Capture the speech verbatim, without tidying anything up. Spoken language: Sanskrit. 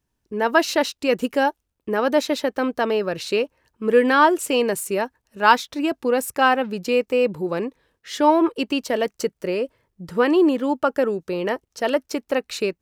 नवषष्ट्यधिक नवदशशतं तमे वर्षे मृणाल् सेनस्य राष्ट्रियपुरस्कारविजेते भुवन् शोम् इति चलच्चित्रे ध्वनिनिरूपकरूपेण चलच्चित्रक्षेत्रे